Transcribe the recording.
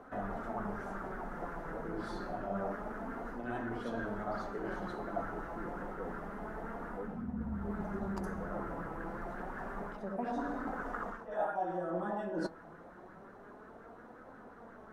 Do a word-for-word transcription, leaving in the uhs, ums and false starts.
ninety percent of the conservations will not be Yeah, hi, uh, my name is